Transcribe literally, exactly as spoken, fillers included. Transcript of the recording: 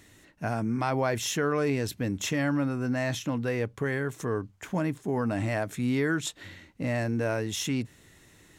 Uh, my wife Shirley has been chairman of the National Day of Prayer for twenty-four and a half years, and uh, she